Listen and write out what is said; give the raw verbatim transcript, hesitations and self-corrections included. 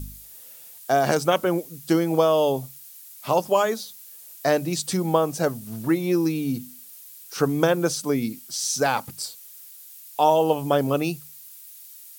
uh, has not been doing well health-wise, and these two months have really tremendously sapped all of my money